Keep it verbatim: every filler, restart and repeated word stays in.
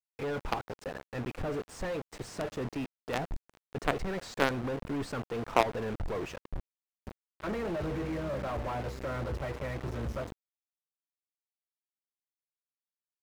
air pockets in it, and because it sank to such a deep depth, the Titanic's stern went through something called an implosion. I made another video about why the stern of the Titanic is in such